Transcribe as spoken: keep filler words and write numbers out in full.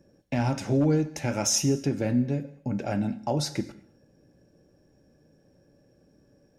Er hat hohe terrassierte Wände und einen ausgeprägten